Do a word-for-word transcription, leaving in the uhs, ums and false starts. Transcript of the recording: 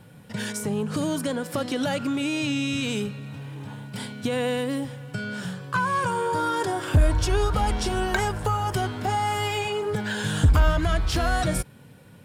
saying who's gonna fuck you like me? Yeah, I don't wanna hurt you, but you live for the pain. I'm not trying to